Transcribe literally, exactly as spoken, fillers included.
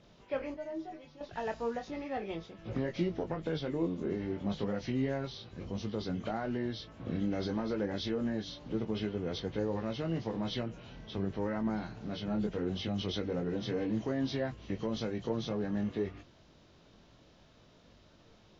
que brindarán servicios a la población hidalguense. Y aquí por parte de salud, eh, mastografías, eh, consultas dentales, en las demás delegaciones, yo te puedo decir de la Secretaría de Gobernación, información sobre el Programa Nacional de Prevención Social de la Violencia y la Delincuencia, y consta y consta obviamente